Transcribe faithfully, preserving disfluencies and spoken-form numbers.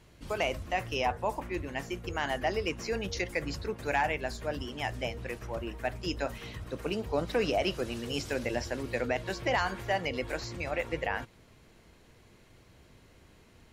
Letta, che a poco più di una settimana dalle elezioni cerca di strutturare la sua linea dentro e fuori il partito. Dopo l'incontro ieri con il ministro della Salute Roberto Speranza, nelle prossime ore vedrà